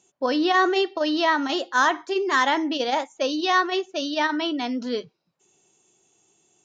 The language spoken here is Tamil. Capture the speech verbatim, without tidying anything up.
பொய்யாமை பொய்யாமை ஆற்றின் அறம்பிற செய்யாமை செய்யாமை நன்று.